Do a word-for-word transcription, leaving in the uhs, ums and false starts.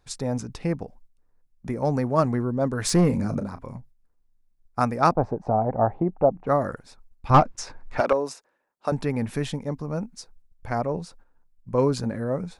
stands a table, the only one we remember seeing on the Napo. On the opposite side are heaped up jars, pots, kettles, hunting and fishing implements, paddles, bows and arrows,